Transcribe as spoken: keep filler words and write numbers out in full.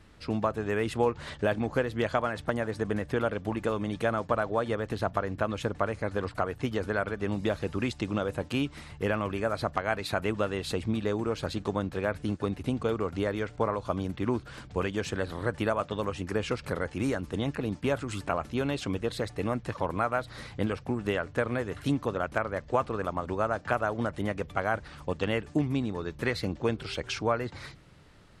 un bate de béisbol. Las mujeres viajaban a España desde Venezuela, República Dominicana o Paraguay, a veces aparentando ser parejas de los cabecillas de la red en un viaje turístico. Una vez aquí, eran obligadas a pagar esa deuda de seis mil euros, así como entregar cincuenta y cinco euros diarios por alojamiento y luz. Por ello se les retiraba todos los ingresos que recibían. Tenían que limpiar sus instalaciones, someterse a extenuantes jornadas en los clubs de alterne de cinco de la tarde a cuatro de la madrugada. Cada una tenía que pagar o tener un mínimo de tres encuentros sexuales.